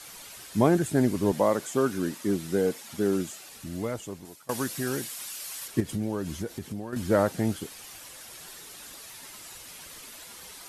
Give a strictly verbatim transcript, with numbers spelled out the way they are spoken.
My understanding with robotic surgery is that there's less of a recovery period. It's more exa- it's more exacting. So